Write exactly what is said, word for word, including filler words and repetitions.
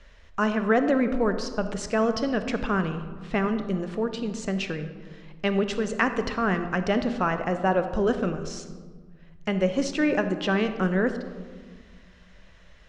I have read the reports of the skeleton of Trapani, found in the fourteenth century, and which was at the time identified as that of Polyphemus, and the history of the giant unearthed